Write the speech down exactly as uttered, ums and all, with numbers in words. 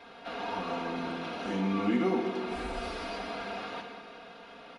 In we go.